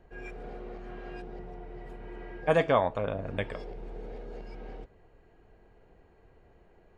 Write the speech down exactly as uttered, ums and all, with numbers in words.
Ah d'accord, d'accord.